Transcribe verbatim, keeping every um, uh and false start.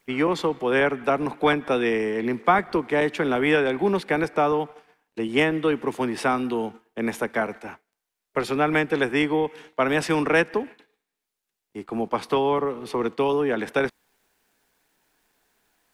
maravilloso poder darnos cuenta del impacto que ha hecho en la vida de algunos que han estado leyendo y profundizando en esta carta. Personalmente les digo, para mí ha sido un reto, y como pastor sobre todo, y al estar